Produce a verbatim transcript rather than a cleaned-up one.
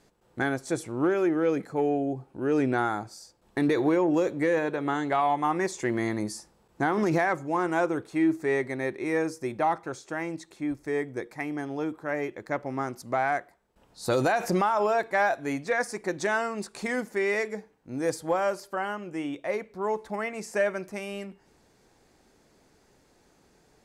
Man, it's just really, really cool, really nice. And it will look good among all my mystery minis. Now I only have one other Q-Fig, and it is the Doctor Strange Q-Fig that came in Loot Crate a couple months back. So that's my look at the Jessica Jones Q-Fig. This was from the April twenty seventeen